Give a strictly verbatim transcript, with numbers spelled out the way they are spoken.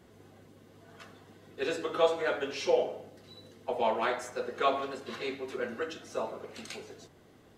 It is because we have been shorn of our rights that the government has been able to enrich itself at the people's expense.